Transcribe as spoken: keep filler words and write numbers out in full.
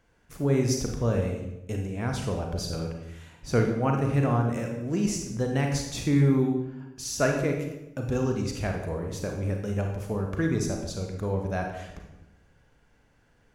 ways to play in the Astral episode. So you wanted to hit on at least the next two psychic abilities categories that we had laid out before in a previous episode and go over that.